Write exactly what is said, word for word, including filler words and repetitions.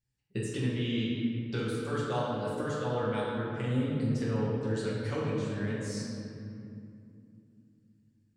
It's gonna be those first doll the first dollar amount you're paying until there's a co-insurance